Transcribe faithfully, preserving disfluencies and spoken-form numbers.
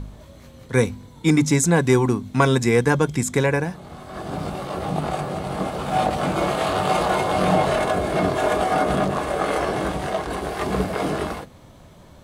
రే, ఇన్ని చేసిన ఆ దేవుడు మనల్ని జయదాబాకి తీసుకెళ్లాడారా?